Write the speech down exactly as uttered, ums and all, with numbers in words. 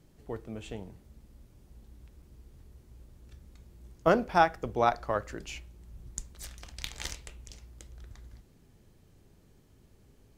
Port the machine. Unpack the black cartridge.